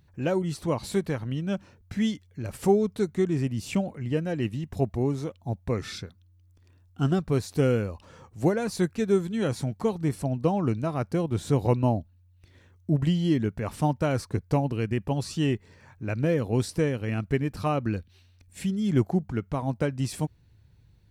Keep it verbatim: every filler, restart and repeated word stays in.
là où l'histoire se termine, puis la faute que les éditions Liana Levy proposent en poche. Un imposteur, voilà ce qu'est devenu à son corps défendant le narrateur de ce roman. Oubliez le père fantasque tendre et dépensier, la mère austère et impénétrable. Fini le couple parental dysfonctionnel.